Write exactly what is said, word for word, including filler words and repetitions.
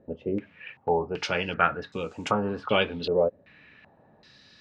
achieve, or the train about this book, and trying to describe him as a writer.